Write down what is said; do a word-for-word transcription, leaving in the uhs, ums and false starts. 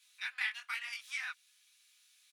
งั้นแบ่งกันไปเลยไอ้เหี้ย